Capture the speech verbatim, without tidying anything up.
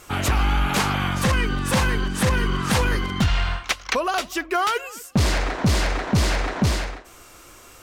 Swing, swing, swing, swing. Pull out your guns.